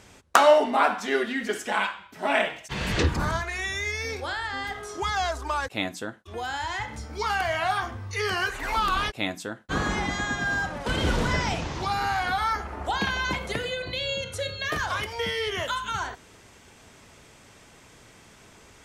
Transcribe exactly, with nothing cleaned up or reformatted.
Oh, my dude, you just got pranked. Honey? What? Where's my cancer? What? Where is my cancer? I, uh, put it away. Where? Why do you need to know? I need it. Uh-uh.